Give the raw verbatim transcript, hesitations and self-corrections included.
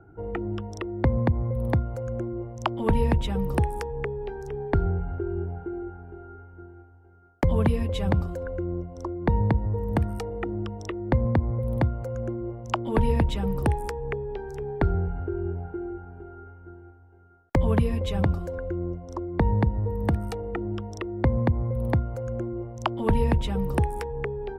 Audio Jungle. Audio Jungle. Audio Jungle. Audio Jungle. Audio Jungle.